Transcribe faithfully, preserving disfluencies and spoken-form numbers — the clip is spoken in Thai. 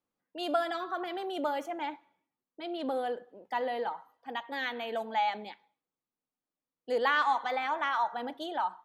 มีเบอร์น้องเขาไหมไม่มีเบอร์ใช่ไหมไม่มีเบอร์กันเลยเหรอพนักงานในโรงแรมเนี่ยหรือลาออกไปแล้วลาออกไปเมื่อกี้เหรอ